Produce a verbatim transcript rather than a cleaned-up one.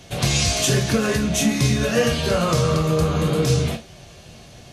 Čekajući vetar